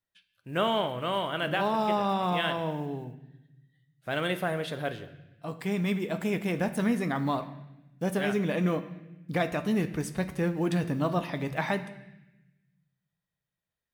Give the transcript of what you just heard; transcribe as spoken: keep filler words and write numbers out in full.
نو نو انا داخل كده يعني فانا ماني فاهم ايش الهرجه. اوكي ميبي اوكي اوكي ذاتس اميزنج عمار ذاتس اميزنج لانه قاعد تعطيني البرسبكتيف وجهه النظر حقت احد